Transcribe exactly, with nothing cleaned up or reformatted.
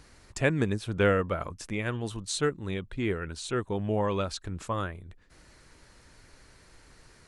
Ten minutes or thereabouts, the animals would certainly appear in a circle more or less confined.